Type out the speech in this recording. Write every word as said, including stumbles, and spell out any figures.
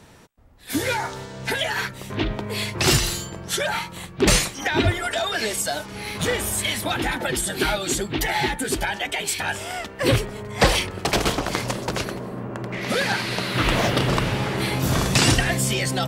Now you know, Alyssa, this is what happens to those who dare to stand against us. Nancy is not